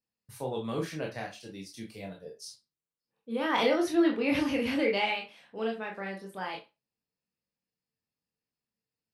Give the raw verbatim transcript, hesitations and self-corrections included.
full emotion attached to these two candidates. Yeah, and it was really weird, like, the other day, one of my friends was like